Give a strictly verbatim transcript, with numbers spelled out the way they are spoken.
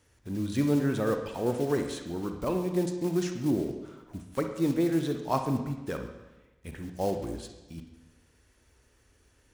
The New Zealanders are a powerful race who are rebelling against English rule, who fight the invaders and often beat them, and who always eat